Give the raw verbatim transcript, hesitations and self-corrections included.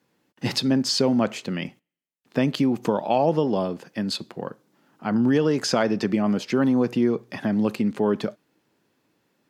It's meant so much to me. Thank you for all the love and support. I'm really excited to be on this journey with you, and I'm looking forward to